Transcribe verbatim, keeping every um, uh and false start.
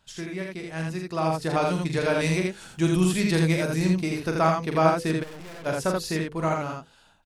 Australia के angel class जहाज़ों की जगह लेंगे, जो दूसरी जंग अजीम के इख्तिताम के बाद से का सबसे पुराना